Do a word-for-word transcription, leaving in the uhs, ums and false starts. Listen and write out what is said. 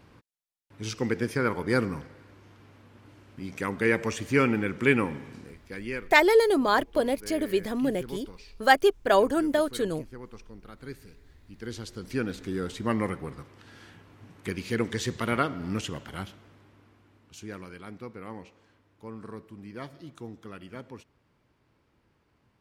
Eso es competencia del Gobierno. Y que aunque haya posición en el Pleno que ayer తలలను మార్పొనర్చెడు విధమ్మునకి వతి ప్రౌఢుండౌచును. Y tres abstenciones, que yo, si mal no recuerdo, que dijeron que se parara, no se va a parar. Eso ya lo adelanto, pero vamos, con rotundidad y con claridad. Por...